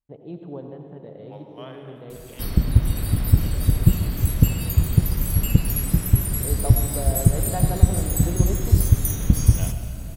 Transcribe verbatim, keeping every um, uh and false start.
لقيت ولا انت لقيت والله من لقيت؟ طب لقيت ده مثلا فيديو نفسه؟ لا